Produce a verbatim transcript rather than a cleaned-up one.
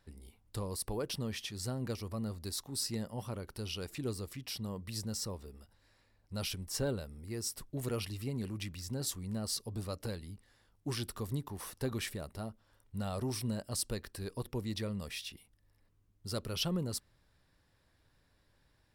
To społeczność zaangażowana w dyskusję o charakterze filozoficzno-biznesowym. Naszym celem jest uwrażliwienie ludzi biznesu i nas, obywateli, użytkowników tego świata, na różne aspekty odpowiedzialności. Zapraszamy na